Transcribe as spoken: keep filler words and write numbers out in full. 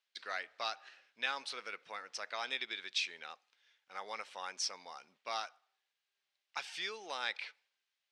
It's great. But now I'm sort of at a point where it's like, oh, I need a bit of a tune-up and I want to find someone. But I feel like